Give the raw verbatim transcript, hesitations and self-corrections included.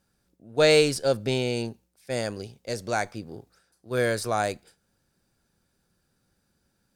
ways of being family as black people, where it's like